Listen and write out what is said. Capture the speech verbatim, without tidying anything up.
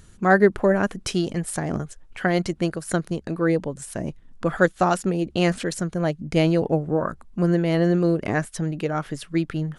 Margaret poured out the tea in silence, trying to think of something agreeable to say, but her thoughts made answer something like Daniel O'Rourke when the man in the moon asked him to get off his reaping